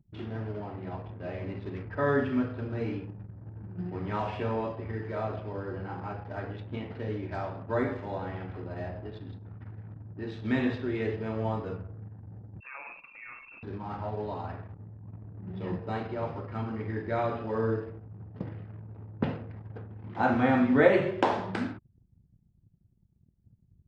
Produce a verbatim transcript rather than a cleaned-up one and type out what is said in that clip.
each and every one of y'all today, and it's an encouragement to me when y'all show up to hear God's Word, and I, I, I just can't tell you how grateful I am for that. This is this ministry has been one of the in my whole life. So thank y'all for coming to hear God's Word. All right, ma'am, you ready?